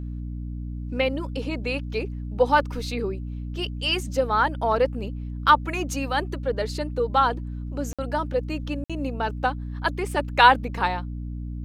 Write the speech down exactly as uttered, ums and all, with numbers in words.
ਮੈਨੂੰ ਇਹ ਦੇਖ ਕੇ ਬਹੁਤ ਖੁਸ਼ੀ ਹੋਈ ਕੀ ਇਸ ਜਵਾਨ ਔਰਤ ਨੇ ਆਪਣੇ ਜੀਵੰਤ ਪ੍ਰਦਰਸ਼ਨ ਤੋਂ ਬਾਅਦ ਬਜ਼ੁਰਗਾਂ ਪ੍ਰਤੀ ਕਿੰਨੀ ਨਿਮਰਤਾ ਅਤੇ ਸਤਿਕਾਰ ਦਿਖਾਇਆ।